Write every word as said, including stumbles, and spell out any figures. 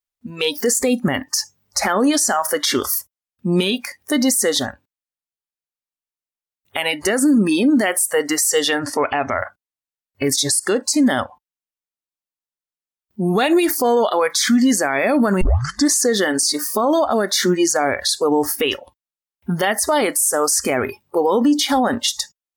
Make the statement. Tell yourself the truth. Make the decision. And it doesn't mean that's the decision forever. It's just good to know. When we follow our true desire, when we make decisions to follow our true desires, we will fail. That's why it's so scary. We will be challenged.